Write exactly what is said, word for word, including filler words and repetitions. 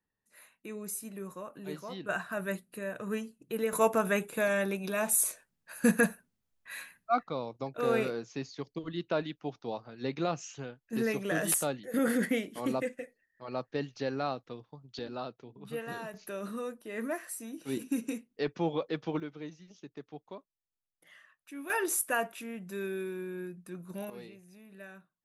Et aussi l'Euro- les robes Brésil. avec, euh, oui, et les robes avec euh, les glaces. D'accord, donc Oui, euh, c'est surtout l'Italie pour toi. Les glaces, euh, c'est les surtout glaces. l'Italie. Oui. On l'a- on l'appelle gelato, gelato. Gelato, ok, merci. Oui. Et pour, et pour le Brésil, c'était pourquoi? Tu vois le statut de, de grand Oui. Jésus là?